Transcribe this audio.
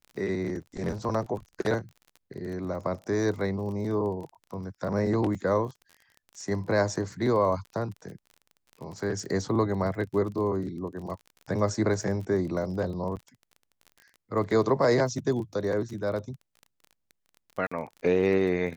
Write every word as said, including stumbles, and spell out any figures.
eh, tienen zona costera. Eh, la parte del Reino Unido, donde están ellos ubicados, siempre hace frío bastante. Entonces, eso es lo que más recuerdo y lo que más tengo así presente de Irlanda del Norte. Pero ¿qué otro país así te gustaría visitar a ti? Bueno, eh,